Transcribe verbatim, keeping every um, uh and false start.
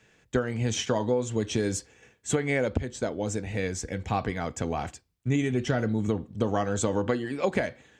during his struggles, which is swinging at a pitch that wasn't his and popping out to left. Needed to try to move the, the runners over. But you're okay.